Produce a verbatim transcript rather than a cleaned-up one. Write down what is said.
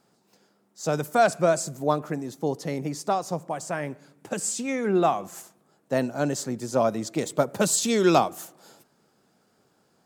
So the first verse of First Corinthians fourteen, he starts off by saying, pursue love, then earnestly desire these gifts. But pursue love.